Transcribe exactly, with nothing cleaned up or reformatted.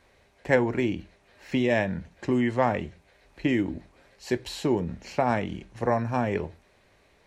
cewri, ffien, clwyfau, piw, sipswn, llai, fronhaul.